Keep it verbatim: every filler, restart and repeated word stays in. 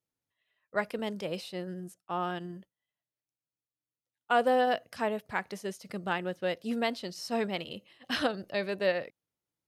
recommendations on other kind of practices to combine with it. You've mentioned so many, um, over the